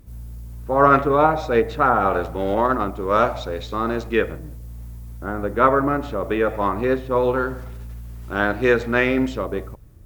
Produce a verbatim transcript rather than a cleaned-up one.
For unto us a child is born, unto us a son is given, and the government shall be upon his shoulder, and his name shall be called